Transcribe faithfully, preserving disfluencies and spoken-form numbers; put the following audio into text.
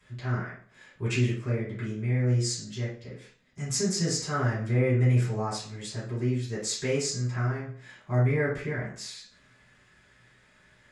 time, which he declared to be merely subjective. And since his time, very many philosophers have believed that space and time are mere appearance.